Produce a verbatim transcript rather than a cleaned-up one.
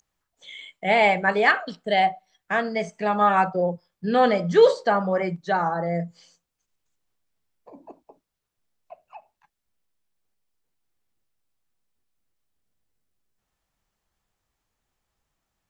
Eh, ma le altre hanno esclamato: non è giusto amoreggiare.